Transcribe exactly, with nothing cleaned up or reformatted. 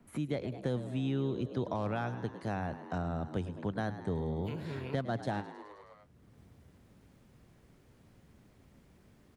Si dia interview itu orang dekat uh, perhimpunan tu, mm-hmm. dia baca